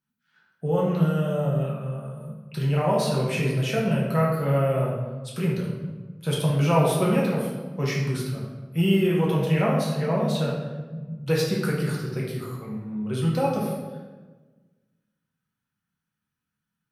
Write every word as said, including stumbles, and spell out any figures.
Он, э, тренировался вообще изначально как, э, спринтер. То есть он бежал сто метров очень быстро, и вот он тренировался тренировался, достиг каких-то таких, м, результатов.